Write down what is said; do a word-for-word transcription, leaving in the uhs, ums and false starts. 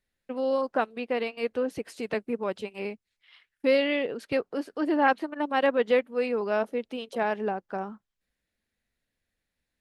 वो कम भी करेंगे तो सिक्सटी तक भी पहुंचेंगे। फिर उसके उस उस हिसाब से मतलब हमारा बजट वही होगा फिर तीन चार लाख का।